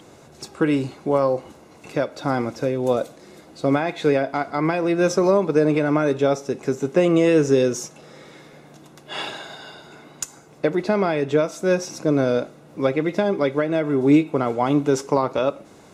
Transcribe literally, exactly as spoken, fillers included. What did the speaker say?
It's pretty well kept time, I'll tell you what. So I'm actually, I, I might leave this alone, but then again I might adjust it, because the thing is, is every time I adjust this, it's gonna, like every time, like right now every week when I wind this clock up,